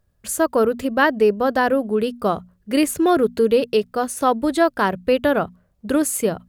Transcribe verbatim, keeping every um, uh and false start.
ସ୍ପର୍ଶ କରୁଥିବା ଦେବଦାରୁଗୁଡ଼ିକ ଗ୍ରୀଷ୍ମ ଋତୁରେ ଏକ ସବୁଜ କାର୍ପେଟର ଦୃଶ୍ୟ ।